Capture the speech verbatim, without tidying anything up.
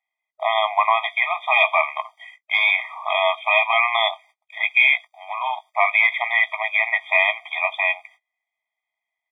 මොනවද කියලා සොයා බලනවා. ඒ සොයා බලන එකේ මුළු පරිශ්‍රණයටම කියන්නේ සෑම් කියලා සෑම්